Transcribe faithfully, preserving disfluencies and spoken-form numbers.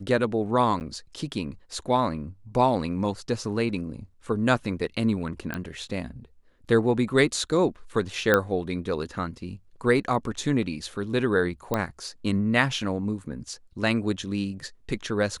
gettable wrongs, kicking, squalling, bawling most desolatingly, for nothing that anyone can understand. There will be great scope for the shareholding dilettanti, great opportunities for literary quacks in national movements, language leagues, picturesque